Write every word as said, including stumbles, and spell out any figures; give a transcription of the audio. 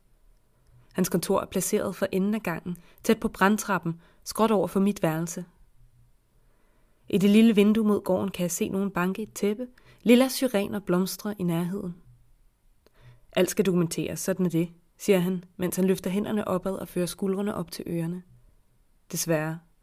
Hans kontor er placeret for enden af gangen, tæt på brandtrappen, skråt over for mit værelse. I det lille vindue mod gården kan jeg se nogen banke et tæppe, lilla syrener blomstrer i nærheden. Alt skal dokumenteres, sådan er det, siger han, mens han løfter hænderne opad og fører skuldrene op til ørerne. Desværre,